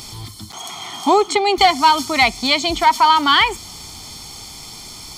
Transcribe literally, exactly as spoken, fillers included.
Último intervalo por aqui, a gente vai falar mais